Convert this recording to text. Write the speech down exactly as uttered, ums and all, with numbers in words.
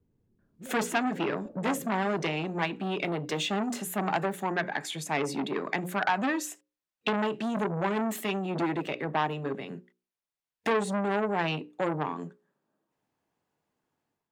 For some of you, this mile a day might be in addition to some other form of exercise you do, and for others, it might be the one thing you do to get your body moving. There's no right or wrong.